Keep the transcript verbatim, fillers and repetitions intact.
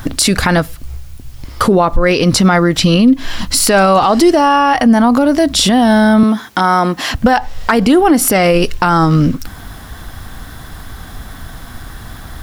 to kind of cooperate into my routine. So I'll do that and then I'll go to the gym. Um, but I do want to say, um,